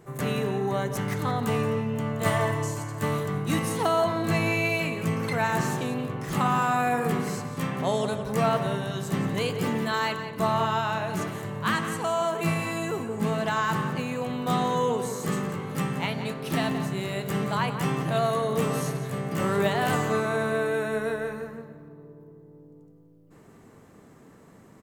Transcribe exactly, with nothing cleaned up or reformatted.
feel what's coming next. You told me of crashing cars, older brothers and late night bars. I told you what I feel most, and you kept it like a ghost forever.